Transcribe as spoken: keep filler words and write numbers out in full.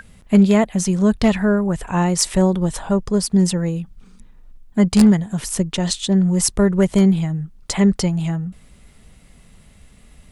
And yet, as he looked at her with eyes filled with hopeless misery, a demon of suggestion whispered within him, tempting him.